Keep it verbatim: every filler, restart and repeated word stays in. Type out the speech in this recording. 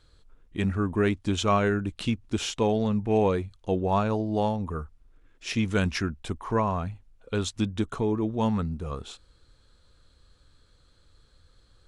In her great desire to keep the stolen boy a while longer, she ventured to cry, as the Dakota woman does.